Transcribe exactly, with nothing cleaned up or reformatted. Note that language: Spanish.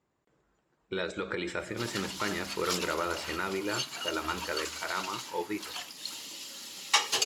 Las localizaciones en España fueron grabadas en Ávila, Salamanca del Jarama o Vigo.